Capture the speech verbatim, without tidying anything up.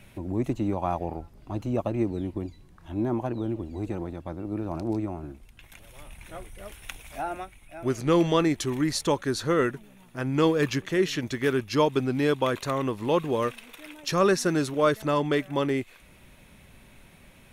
Boite ci yoga goro ma ci yakari bani ko anna ma bani ko boite ba ja padal gulu sona bo yon. With no money to restock his herd and no education to get a job in the nearby town of Lodwar, Chalis and his wife now make money